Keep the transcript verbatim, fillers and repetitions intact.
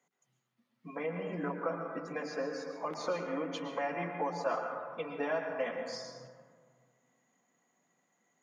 Many local businesses also use Mariposa in their names.